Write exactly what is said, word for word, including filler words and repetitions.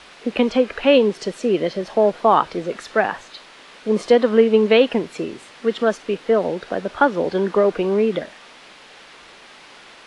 who can take pains to see that his whole thought is expressed, instead of leaving vacancies which must be filled by the puzzled and groping reader.